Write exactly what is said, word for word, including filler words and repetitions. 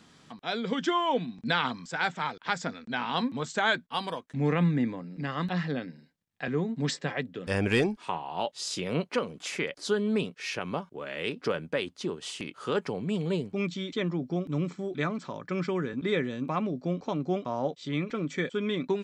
الهجوم. نعم سأفعل. حسنا. نعم مستعد. أمرك. مرمم. نعم. أهلا. ألو مستعد. أمرين. 好，行，正确，遵命。什么？喂，准备就绪。何种命令？攻击建筑工、农夫、粮草征收人、猎人、伐木工、矿工。好，行，正确，遵命。攻。